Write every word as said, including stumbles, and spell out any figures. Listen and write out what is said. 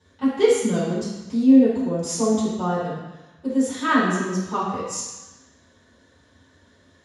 At this moment the unicorn sauntered by them, with his hands in his pockets.